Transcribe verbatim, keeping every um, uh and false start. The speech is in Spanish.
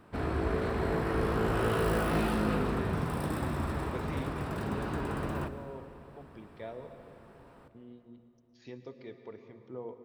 Pues sí, es un poco complicado. Mm, Siento que, por ejemplo,